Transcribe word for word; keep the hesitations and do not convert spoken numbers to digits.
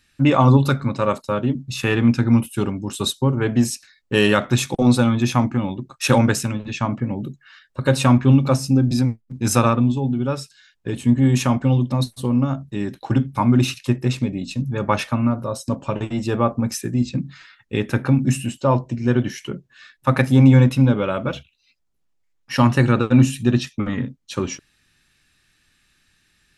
Bir Anadolu takımı taraftarıyım. Şehrimin takımını tutuyorum, Bursaspor, ve biz e, yaklaşık on sene önce şampiyon olduk. Şey on beş sene önce şampiyon olduk. Fakat şampiyonluk aslında bizim e, zararımız oldu biraz. E, çünkü şampiyon olduktan sonra e, kulüp tam böyle şirketleşmediği için ve başkanlar da aslında parayı cebe atmak istediği için e, takım üst üste alt liglere düştü. Fakat yeni yönetimle beraber şu an tekrardan üst liglere çıkmaya çalışıyor.